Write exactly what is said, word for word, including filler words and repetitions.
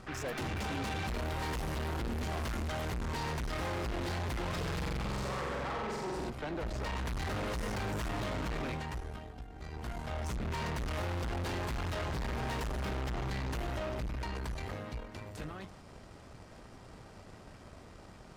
Defend ourselves.